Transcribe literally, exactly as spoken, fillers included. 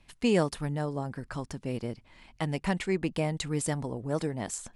Fields were no longer cultivated, and the country began to resemble a wilderness.